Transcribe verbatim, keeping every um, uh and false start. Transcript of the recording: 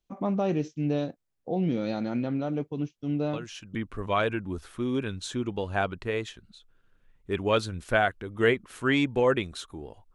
apartman dairesinde olmuyor yani annemlerle konuştuğumda should be provided with food and suitable habitations. It was in fact a great free boarding school.